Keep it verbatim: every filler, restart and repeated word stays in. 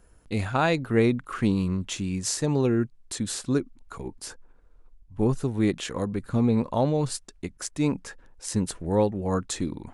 a high-grade cream cheese similar to Slipcote, both of which are becoming almost extinct since World War Two.